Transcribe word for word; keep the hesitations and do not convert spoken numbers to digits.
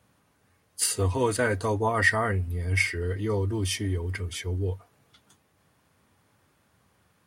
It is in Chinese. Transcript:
此后在道光二十二年时又陆续有整修过。